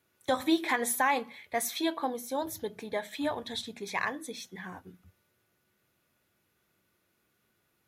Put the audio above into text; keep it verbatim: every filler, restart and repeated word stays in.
Doch wie kann es sein, dass vier Kommissionsmitglieder vier unterschiedliche Ansichten haben?